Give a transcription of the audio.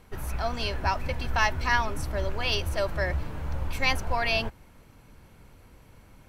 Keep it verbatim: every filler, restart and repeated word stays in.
It's only about fifty-five pounds for the weight, so for transporting